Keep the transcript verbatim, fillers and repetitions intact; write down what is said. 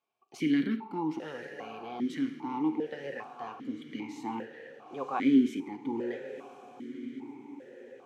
Sillä rakkaus aarteinen saattaa lopulta herättää kohteessaan, joka ei sitä tunne.